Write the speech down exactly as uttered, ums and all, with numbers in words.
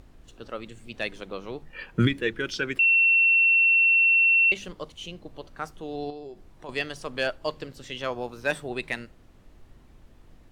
Piotrowicz, witaj Grzegorzu. Witaj Piotrze, witaj. W dzisiejszym odcinku podcastu powiemy sobie o tym, co się działo w zeszły weekend